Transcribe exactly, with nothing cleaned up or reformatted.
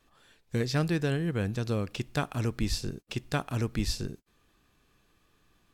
而相对的日本人叫做 Kita 阿鲁比斯 Kita 阿鲁比斯。